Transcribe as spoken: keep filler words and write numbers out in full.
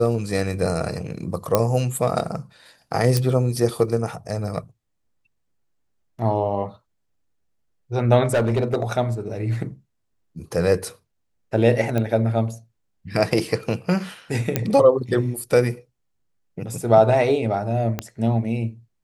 ساوندز يعني ده يعني بكرههم، فعايز بيراميدز ياخد لنا حقنا بقى. اه، سان داونز قبل كده اداكوا خمسة تقريبا. تلاتة. تلاقي احنا اللي خدنا خمسة. ايوه. ضربت المفتري. بس بعدها ايه، بعدها مسكناهم ايه.